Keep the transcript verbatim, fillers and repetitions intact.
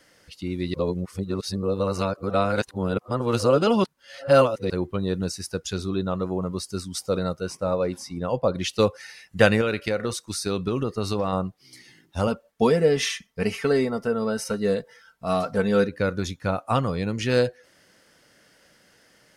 chtějí vidět, a mu viděl si level základa rytmu. Man Wars, ale bylo ho. Hele, to je úplně jedno, jestli jste přezuli na novou, nebo jste zůstali na té stávající. Naopak, když to Daniel Ricciardo zkusil, byl dotazován, hele, pojedeš rychleji na té nové sadě? A Daniel Ricciardo říká, ano, jenomže